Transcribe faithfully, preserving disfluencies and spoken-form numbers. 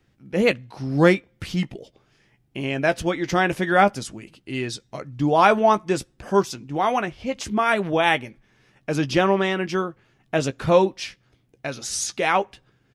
they had great people. And that's what you're trying to figure out this week is, uh, do I want this person? Do I want to hitch my wagon as a general manager, as a coach, as a scout